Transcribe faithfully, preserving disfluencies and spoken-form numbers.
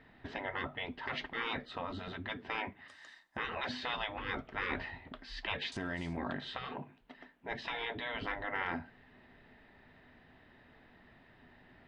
Thing are not being touched by it, so this is a good thing. I don't necessarily want that sketch there anymore. So next thing I'm going to do is I'm going to